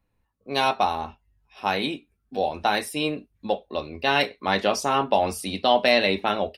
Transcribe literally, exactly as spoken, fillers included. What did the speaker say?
亞爸喺黃大仙睦鄰街買左三磅士多啤梨返屋企